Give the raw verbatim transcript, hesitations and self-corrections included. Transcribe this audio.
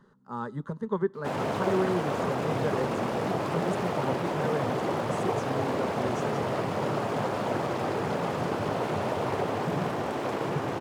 Uh, you can think of it like a highway with a major exit. So just think of a big highway with six major places.